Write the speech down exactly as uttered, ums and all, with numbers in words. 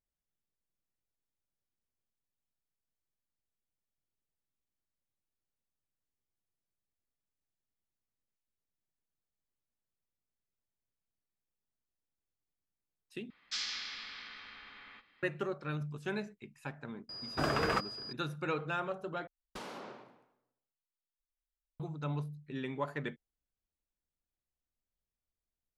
¿Sí? Retrotransposiciones, exactamente. Y se puede evolucionar. Entonces, pero nada más te voy a... confundamos el lenguaje de